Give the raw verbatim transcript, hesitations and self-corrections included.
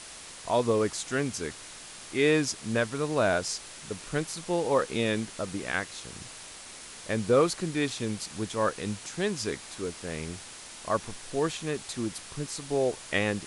although extrinsic, is nevertheless the principle or end of the action, and those conditions which are intrinsic to a thing are proportionate to its principle and